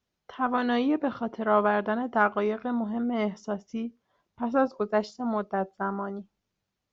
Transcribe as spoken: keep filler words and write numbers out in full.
توانایی به خاطر آوردن دقایق مهم احساسی پس از گذشت مدت زمانی